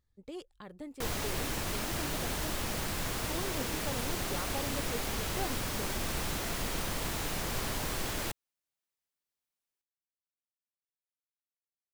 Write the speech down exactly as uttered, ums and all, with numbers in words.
అంటే అర్థం చేసుకోవడం ఎందుకంత కష్టం? ఫోన్ వృత్తి తనను వ్యాపారంగా చేస్తున్నట్టు అనిపించేది.